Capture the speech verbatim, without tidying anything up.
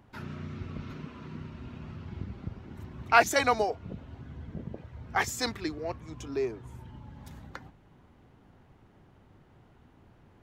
I say no more. I simply want you to live.